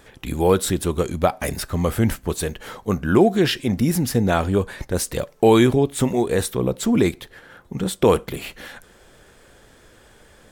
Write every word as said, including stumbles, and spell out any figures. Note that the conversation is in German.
Die Wall Street sogar über eins Komma fünf Prozent. Und logisch in diesem Szenario, dass der Euro zum U S-Dollar zulegt. Und das deutlich.